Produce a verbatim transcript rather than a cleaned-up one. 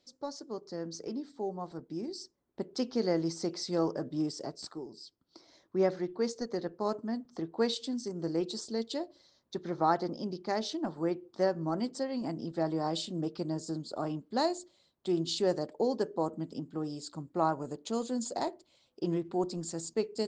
possible terms any form of abuse, particularly sexual abuse at schools. We have requested the department, through questions in the legislature, to provide an indication of whether monitoring and evaluation mechanisms are in place to ensure that all department employees comply with the Children's Act in reporting suspected